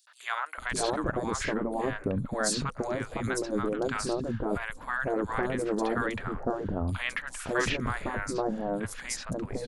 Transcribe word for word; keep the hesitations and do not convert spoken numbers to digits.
Beyond, I discovered a washroom, and where suddenly the immense amount of dust I had acquired on the ride into Tarrytown, I entered to freshen my hands and face at the least